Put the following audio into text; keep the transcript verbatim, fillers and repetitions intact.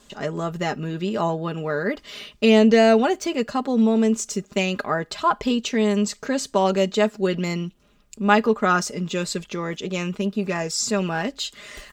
I love that movie, all one word. And I uh, want to take a couple moments to thank our top patrons, Chris Balga, Jeff Woodman, Michael Cross, and Joseph George. Again, thank you guys so much.